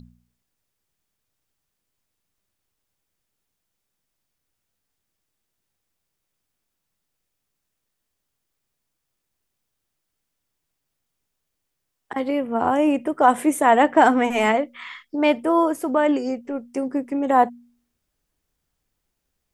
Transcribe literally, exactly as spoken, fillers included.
अरे वाह, ये तो काफी सारा काम है यार। मैं तो सुबह लेट उठती हूँ क्योंकि मैं रात